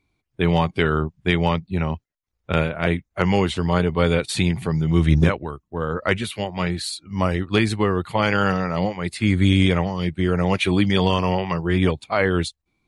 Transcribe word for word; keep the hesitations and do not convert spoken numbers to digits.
They want their, they want, you know, uh, I, I'm always reminded by that scene from the movie Network where I just want my, my Lazy Boy recliner and I want my T V and I want my beer and I want you to leave me alone. I want my radial tires.